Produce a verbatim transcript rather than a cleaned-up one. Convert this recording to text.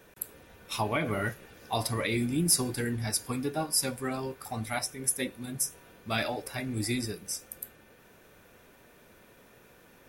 However, Author Eileen Southern has pointed out several contrasting statements by old-time musicians.